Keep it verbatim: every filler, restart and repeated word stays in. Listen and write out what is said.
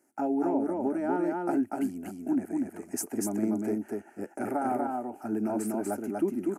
Aurora boreale alpina, un evento estremamente eh, raro alle nostre latitudini,